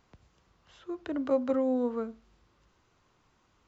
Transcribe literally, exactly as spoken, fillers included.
супер бобровы